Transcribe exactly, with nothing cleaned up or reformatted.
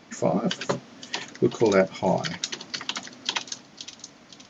five. We'll call that high.